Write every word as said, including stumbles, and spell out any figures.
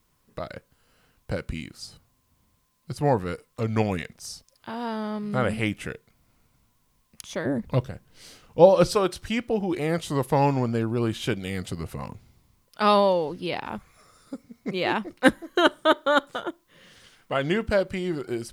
by pet peeves. It's more of an annoyance, um, not a hatred. Sure. Okay. Well, so it's people who answer the phone when they really shouldn't answer the phone. Oh, yeah. Yeah. My new pet peeve is